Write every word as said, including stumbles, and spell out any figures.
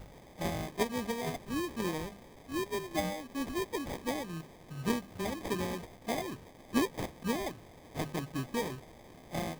Uh, it was a lot easier, even though we listened to them. Duke Clemson as, hey, Duke, yeah, I think you could. Uh,